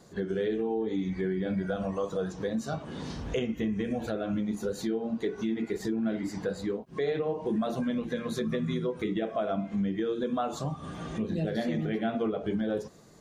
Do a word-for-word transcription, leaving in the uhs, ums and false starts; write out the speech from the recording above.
febrero y deberían de darnos la otra despensa. Entendemos a la administración que tiene que ser una licitación, pero pues más o menos tenemos entendido que ya para mediados de marzo nos estarían entregando la primera despensa.